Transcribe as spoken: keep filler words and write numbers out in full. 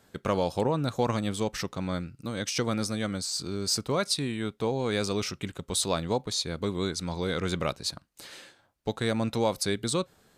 правоохоронних органів з обшуками. Ну, якщо ви не знайомі з ситуацією, то я залишу кілька посилань в описі, аби ви змогли розібратися. Поки я монтував цей епізод,